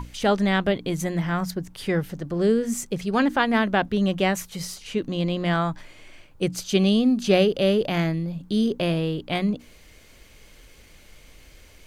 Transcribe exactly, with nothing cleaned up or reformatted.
Sheldon Abbott is in the house with Cure for the Blues. If you want to find out about being a guest, just shoot me an email. It's Janine, J A N E A N